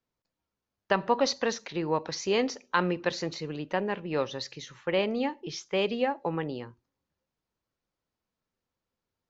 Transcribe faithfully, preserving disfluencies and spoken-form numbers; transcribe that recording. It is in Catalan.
Tampoc es prescriu a pacients amb hipersensibilitat nerviosa, esquizofrènia, histèria o mania.